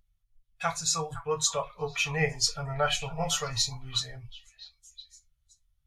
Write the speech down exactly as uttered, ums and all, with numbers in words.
Tattersalls Bloodstock Auctioneers and the National Horse Racing Museum.